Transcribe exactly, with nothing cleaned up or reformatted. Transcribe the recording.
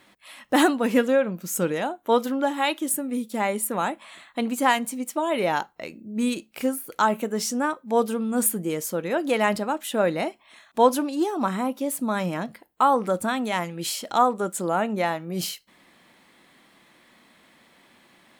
Ben bayılıyorum bu soruya. Bodrum'da herkesin bir hikayesi var. Hani bir tane tweet var ya, bir kız arkadaşına Bodrum nasıl diye soruyor. Gelen cevap şöyle: Bodrum iyi ama herkes manyak. Aldatan gelmiş, aldatılan gelmiş.